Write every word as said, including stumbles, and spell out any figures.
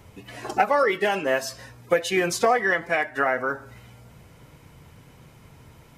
I've already done this, but you install your impact driver,